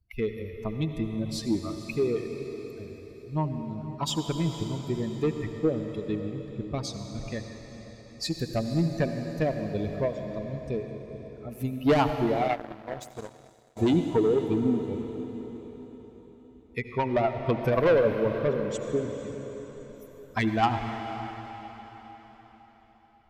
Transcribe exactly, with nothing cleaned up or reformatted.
che è talmente immersiva che non, assolutamente non vi rendete conto dei minuti che passano, perché siete talmente all'interno delle cose, talmente avvinghiati al vostro veicolo o velivolo, e con la, col terrore qualcosa vi spunti ai lati,